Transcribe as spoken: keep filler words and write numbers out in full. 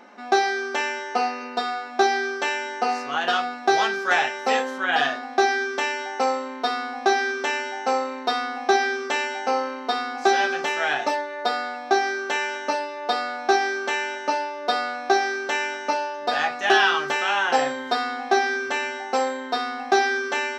Slide up one fret, fifth fret. Seventh fret. Back down, five.